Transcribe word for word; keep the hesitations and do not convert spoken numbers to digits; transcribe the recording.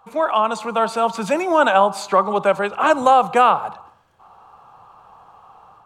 If we're honest with ourselves, does anyone else struggle with that phrase? I love God.